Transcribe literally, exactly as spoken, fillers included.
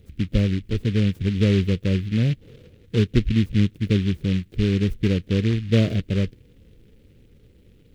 szpitali posiadających oddziały zakaźne. Kupiliśmy kilkadziesiąt respiratorów, dwa aparaty